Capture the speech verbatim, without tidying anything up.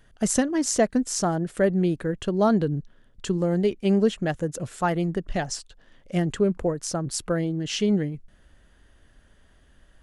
I sent my second son, Fred Meeker, to London to learn the English methods of fighting the pest and to import some spraying machinery.